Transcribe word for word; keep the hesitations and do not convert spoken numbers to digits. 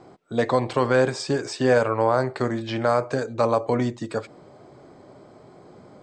Le controversie si erano anche originate dalla politica fiscale.